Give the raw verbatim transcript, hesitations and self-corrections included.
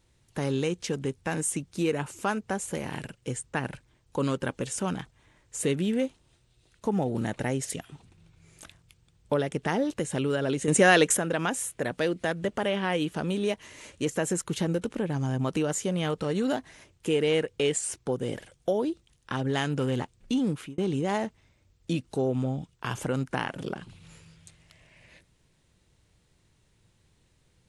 hasta el hecho de tan siquiera fantasear estar con otra persona se vive como una traición. Hola, ¿qué tal? Te saluda la licenciada Alexandra Mas, terapeuta de pareja y familia, y estás escuchando tu programa de motivación y autoayuda, Querer es Poder. Hoy hablando de la infidelidad y cómo afrontarla.